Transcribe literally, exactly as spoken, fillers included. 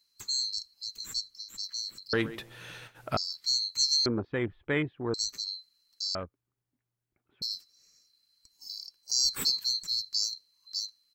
Great. Uh, in a safe space where uh,